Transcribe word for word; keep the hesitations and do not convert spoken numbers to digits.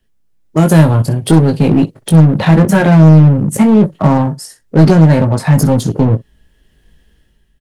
맞아요, 맞아요. 좀 이렇게 위 좀 다른 사람 생 어 의견이나 이런 거 잘 들어주고